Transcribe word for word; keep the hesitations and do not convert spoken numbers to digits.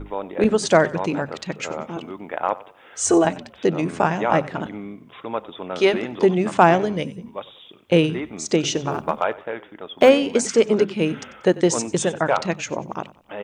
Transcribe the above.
We will start with the architectural model. Select the new file icon. Give the new file a name, A Station Model. A is to indicate that this is an architectural model.